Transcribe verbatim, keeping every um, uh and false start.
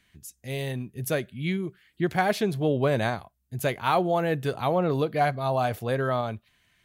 And it's like you, your passions will win out. It's like, I wanted to, I wanted to look at my life later on